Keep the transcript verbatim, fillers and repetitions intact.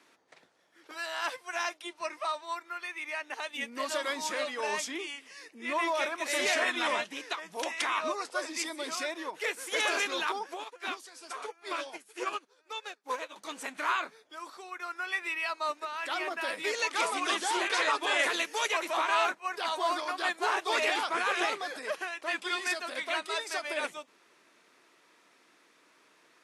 Frankie, por favor, no le diré a nadie. No será en serio, ¿sí? No lo haremos en serio. ¡La maldita boca! No lo estás diciendo en serio. ¡Que cierren la boca! ¡No seas estúpido! ¡Maldición! ¡No me puedo concentrar! Lo juro, no le diré a mamá ni a nadie. Dile que si no cierra la boca, le voy a disparar. Por favor, no me mates. Voy a dispararle. Te prometo que jamás me verás.